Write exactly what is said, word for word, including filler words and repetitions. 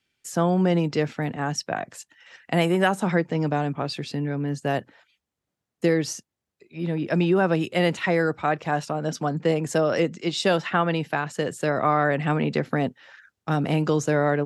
so many different aspects. And I think that's the hard thing about imposter syndrome is that there's, you know, I mean, you have a, an entire podcast on this one thing. So it it shows how many facets there are and how many different um, angles there are to